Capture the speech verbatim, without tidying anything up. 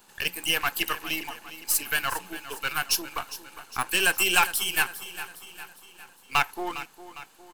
Erik Ndiema, Kipper Plimo, Sylvain Rocundo, Bernard Ciumba, Abdella Di Lachina, Macon,